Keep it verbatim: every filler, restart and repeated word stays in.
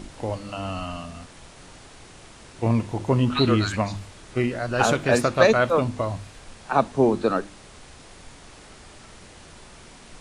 con, uh, con, con il turismo. Qui adesso al, che è stato aperto un po'. Appunto, no.